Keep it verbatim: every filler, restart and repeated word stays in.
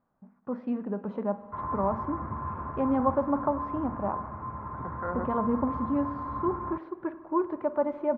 possível, que deu pra chegar próximo. E a minha avó fez uma calcinha pra ela. Porque ela veio com um vestidinho super, super curto que aparecia